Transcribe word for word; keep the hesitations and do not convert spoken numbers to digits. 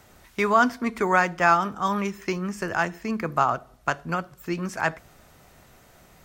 He wants me to write down only things that I think about, but not things I